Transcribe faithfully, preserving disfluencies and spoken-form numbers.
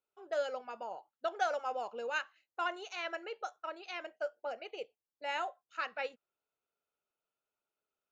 ต้องเดินลงมาบอก ต้องเดินลงมาบอกเลยว่า ตอนนี้แอร์มันไม่เปอะ ตอนนี้แอร์มันเตอะ เปิดไม่ติด แล้วผ่านไป